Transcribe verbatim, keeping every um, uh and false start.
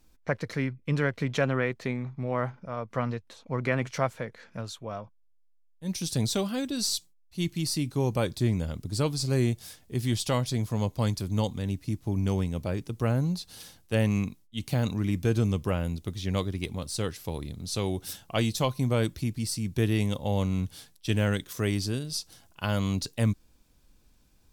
practically indirectly generating more uh, branded organic traffic as well. Interesting. So how does P P C go about doing that? Because obviously, if you're starting from a point of not many people knowing about the brand, then you can't really bid on the brand because you're not going to get much search volume. So are you talking about P P C bidding on generic phrases and em-